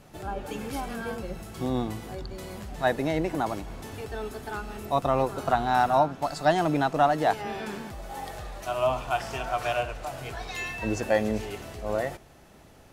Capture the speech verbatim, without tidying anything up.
Lightingnya mungkin ya. Hmm. Lightingnya. Lightingnya ini kenapa nih? Ya, terlalu keterangan. Oh terlalu keterangan. Oh sukanya yang lebih natural aja. Hmm. Kalau hasil kamera depan gitu. Lebih suka yang ini. Oh ya.